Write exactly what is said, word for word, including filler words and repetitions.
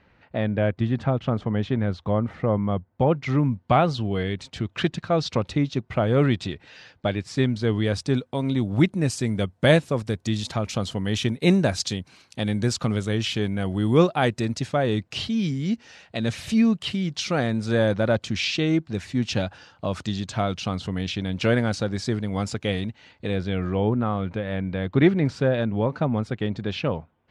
And uh, digital transformation has gone from a boardroom buzzword to critical strategic priority. But it seems that we are still only witnessing the birth of the digital transformation industry. And in this conversation, uh, we will identify a key and a few key trends uh, that are to shape the future of digital transformation. And joining us uh, this evening once again, it is uh, Ronald. And uh, good evening, sir, and welcome once again to the show.